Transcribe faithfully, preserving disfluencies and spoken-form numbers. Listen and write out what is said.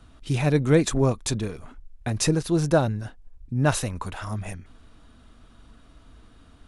He had a great work to do, and till it was done, nothing could harm him.